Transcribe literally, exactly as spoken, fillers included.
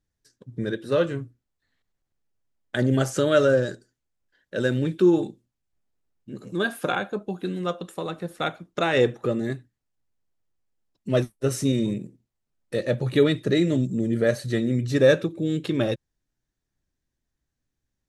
o primeiro episódio. A animação, ela, é- ela é muito. n- Não é fraca, porque não dá pra tu falar que é fraca pra época, né? Mas, assim, é, é porque eu entrei no, no universo de anime direto com o Kimetsu.